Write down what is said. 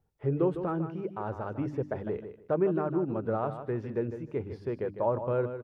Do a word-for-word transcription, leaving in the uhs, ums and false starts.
ہندوستان کی آزادی سے پہلے تمل ناڈو مدراس پریزیڈنسی کے حصے کے طور پر